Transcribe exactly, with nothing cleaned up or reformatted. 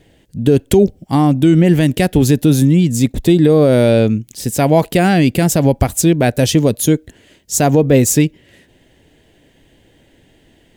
de taux en deux mille vingt-quatre aux États-Unis. Il dit, écoutez, là, euh, c'est de savoir quand et quand ça va partir, ben, attachez votre sucre, ça va baisser.